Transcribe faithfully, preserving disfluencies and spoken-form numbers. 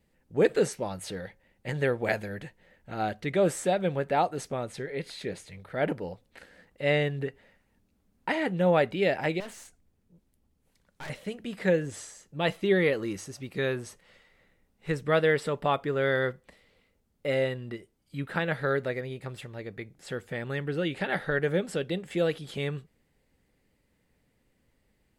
with the sponsor, and they're weathered. Uh, to go seven without the sponsor, it's just incredible. And I had no idea. I guess, I think because, my theory at least, is because his brother is so popular, and you kind of heard, like, I think he comes from, like, a big surf family in Brazil. You kind of heard of him, so it didn't feel like he came